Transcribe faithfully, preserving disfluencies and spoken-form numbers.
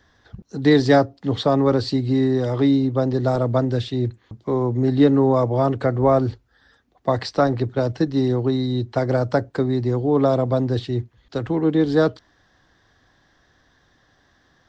ډیر زیات نقصان ورسیږي، هغه باندې لار بند شي. میلیونو افغان کډوال پاکستان کې پراته دي، هغه تاګ راتګ کوي، دی غو لار بند شي. ته ټول ډیر زیات